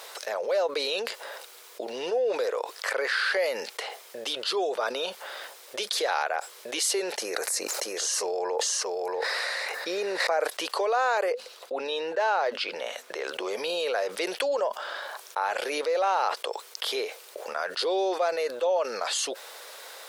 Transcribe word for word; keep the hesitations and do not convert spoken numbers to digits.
and well-being, un numero crescente di giovani dichiara di sentirsi solo, solo. In particolare, un'indagine del duemilaventuno ha rivelato che una giovane donna su